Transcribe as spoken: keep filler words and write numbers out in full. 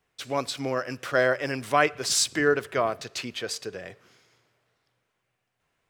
once more in prayer and invite the Spirit of God to teach us today.